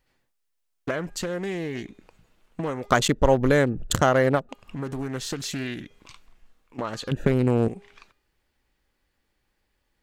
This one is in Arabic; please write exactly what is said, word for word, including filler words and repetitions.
العام الثاني المهم وقع شي بروبليم تخارينا ما دويناش حتى لشي ما عرفتش ألفين و